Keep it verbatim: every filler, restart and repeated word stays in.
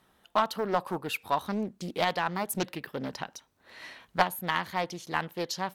Orto Locco gesprochen, die er damals mitgegründet hat. Was nachhaltig Landwirtschaft